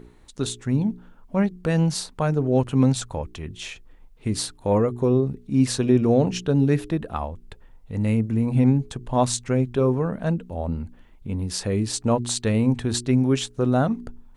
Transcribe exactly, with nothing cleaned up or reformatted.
the stream where it bends by the waterman's cottage, his coracle easily launched and lifted out, enabling him to pass straight over and on, in his haste not staying to extinguish the lamp,